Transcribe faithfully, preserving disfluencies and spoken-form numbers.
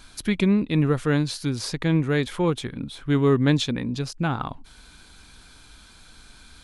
speaking in reference to the second-rate fortunes we were mentioning just now.